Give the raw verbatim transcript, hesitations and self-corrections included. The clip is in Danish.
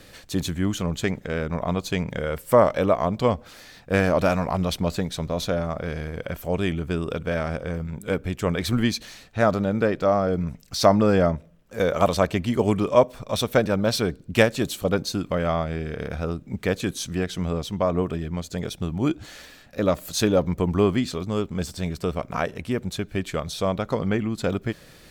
til interviews og nogle ting, øh, nogle andre ting øh, før alle andre. Øh, og der er nogle andre små ting, som der også er, øh, er fordele ved at være øh, Patreon. Eksempelvis her den anden dag, der øh, samlede jeg Øh, rettere sagt, jeg gik og ryddede op, og så fandt jeg en masse gadgets fra den tid, hvor jeg øh, havde gadgets virksomheder, som bare lå derhjemme, og så tænkte jeg at smide dem ud, eller sælge dem på en blød vis, eller sådan noget, men så tænkte jeg i stedet for, nej, jeg giver dem til Patreon, så der kom en mail ud til alle Patreon.